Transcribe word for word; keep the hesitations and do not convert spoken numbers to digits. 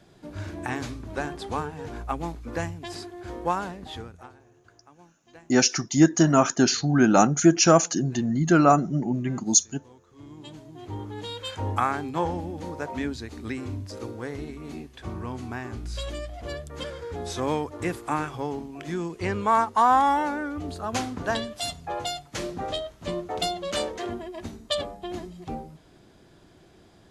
Er studierte nach der Schule Landwirtschaft in den Niederlanden und in Großbritannien. I know that music leads the way to romance. So if I hold you in my arms, I won't dance.